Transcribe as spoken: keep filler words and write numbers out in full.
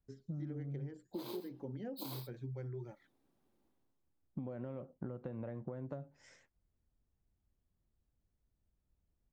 Si lo que quieres Mm, es cultura y comida, pues me parece un buen lugar. bueno, lo, lo tendré en cuenta.